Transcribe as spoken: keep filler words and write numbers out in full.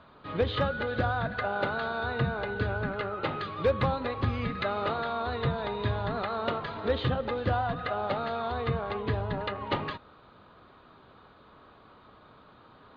वे शब रात आया वे बन ईद आया वे शब रात आया।